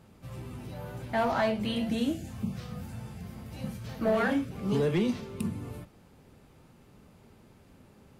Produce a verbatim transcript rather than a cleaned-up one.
L I B B. More. Libby.